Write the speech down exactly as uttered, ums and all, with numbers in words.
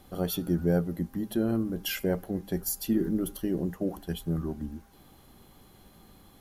Zahlreiche Gewerbegebiete mit Schwerpunkt Textilindustrie und Hochtechnologie.